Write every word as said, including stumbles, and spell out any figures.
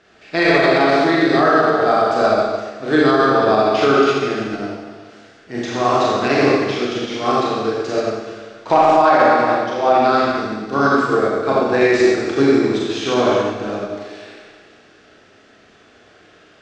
Anyway, I was reading an article about, uh, I was reading an article about a church in, uh, in Toronto, an Anglican church in Toronto that uh, caught fire on July ninth and burned for a couple days and completely was destroyed.